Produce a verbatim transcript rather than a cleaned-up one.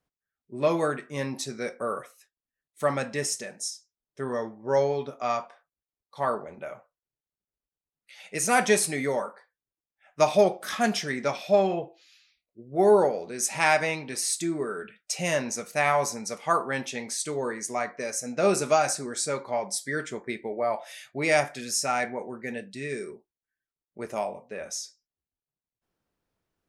lowered into the earth from a distance through a rolled up car window. It's not just New York. The whole country, the whole world is having to steward tens of thousands of heart-wrenching stories like this. And those of us who are so-called spiritual people, well, we have to decide what we're going to do with all of this.